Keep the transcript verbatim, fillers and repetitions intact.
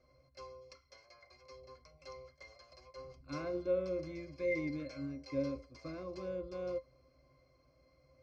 I love you, baby. I got a flower love.